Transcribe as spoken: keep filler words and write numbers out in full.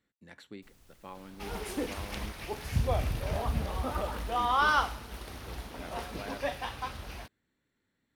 next week, the following week, the following week. Stop!